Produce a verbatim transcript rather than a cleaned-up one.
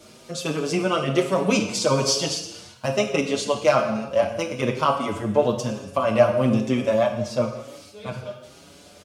But it was even on a different week. So it's just, I think they just look out and I think they get a copy of your bulletin and find out when to do that. And so.